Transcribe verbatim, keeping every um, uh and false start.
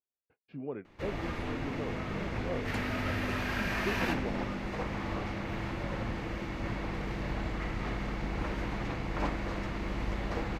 She wanted everyone to know her.